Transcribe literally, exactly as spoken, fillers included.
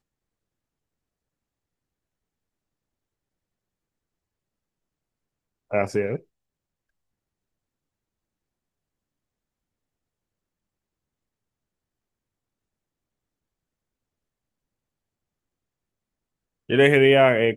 Así es. Yo elegiría eh,